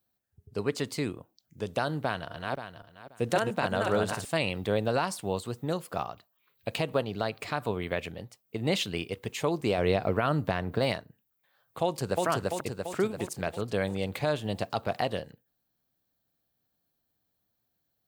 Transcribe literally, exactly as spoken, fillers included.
The Witcher two, the Dun Banner. And Ab- the Dun Banner rose to fame during the last wars with Nilfgaard, a Kaedweni light cavalry regiment. Initially, it patrolled the area around Ban Glean. Called to the front, it proved its mettle during the incursion into Upper Edirn.